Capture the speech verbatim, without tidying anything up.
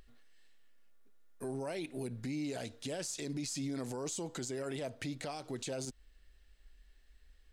right would be, I guess, N B C Universal, because they already have Peacock, which has